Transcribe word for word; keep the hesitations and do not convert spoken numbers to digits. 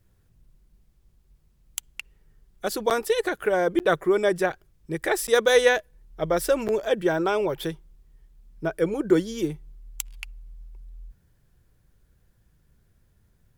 Asubɔnten kakraa bi da kuro n'agya. Ne kɛseɛ bɛyɛ abasamu aduanan nwɔtwe, na emu dɔ yie.